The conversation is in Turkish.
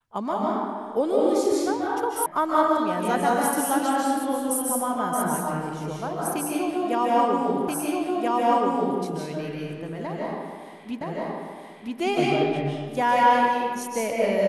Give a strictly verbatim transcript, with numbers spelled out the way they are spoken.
Ama onun dışında çok anlattım yani. Zaten ısırlaştıktan sonrası tamamen sakinleşiyorlar. Senin yavru olduğun, senin yavru olduğun için öyleydi muhtemelen. Bir de, bir de yani işte